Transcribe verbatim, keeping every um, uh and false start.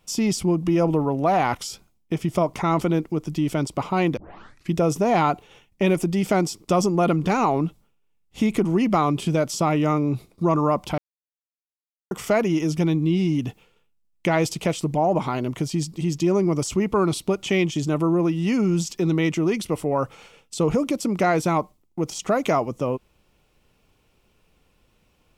Cease would be able to relax if he felt confident with the defense behind him. If he does that, and if the defense doesn't let him down, he could rebound to that Cy Young runner-up type. Fedde is going to need guys to catch the ball behind him because he's he's dealing with a sweeper and a split change he's never really used in the major leagues before. So he'll get some guys out with the strikeout with those.